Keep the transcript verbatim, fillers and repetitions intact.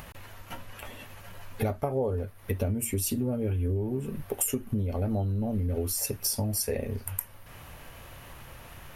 La parole est à Monsieur Sylvain Berrios, pour soutenir l'amendement numéro sept cent seize.